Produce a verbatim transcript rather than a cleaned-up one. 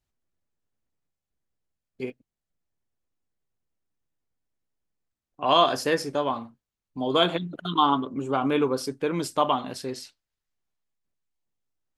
إيه؟ اه اساسي طبعا. موضوع الحفظ ده أنا ما- مش بعمله، بس الترمس طبعا اساسي.